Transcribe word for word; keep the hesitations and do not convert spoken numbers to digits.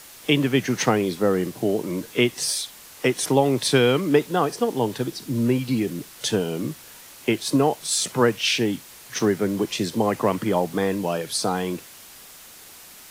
individual training is very important. It's it's long term. No, it's not long term. It's medium term. It's not spreadsheet driven, which is my grumpy old man way of saying